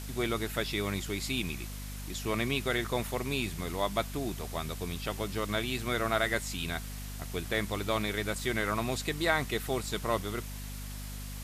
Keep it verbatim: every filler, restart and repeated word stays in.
di quello che facevano i suoi simili. Il suo nemico era il conformismo e lo ha battuto. Quando cominciò col giornalismo era una ragazzina. A quel tempo le donne in redazione erano mosche bianche e forse proprio per